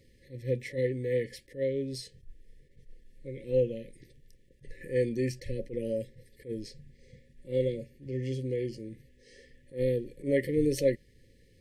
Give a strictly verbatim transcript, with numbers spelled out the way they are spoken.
I've had Triton A X Pros and all that. And these top it all, because, I don't know, they're just amazing. And, and they come in this, like,